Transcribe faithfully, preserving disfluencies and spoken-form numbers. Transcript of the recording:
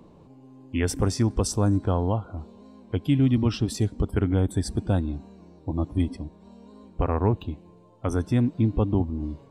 Я спросил посланника Аллаха, какие люди больше всех подвергаются испытаниям. Он ответил: пророки, а затем им подобные,